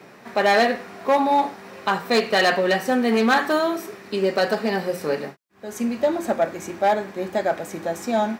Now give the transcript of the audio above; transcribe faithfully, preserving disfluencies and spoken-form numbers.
para ver cómo afecta a la población de nemátodos y de patógenos de suelo. Los invitamos a participar de esta capacitación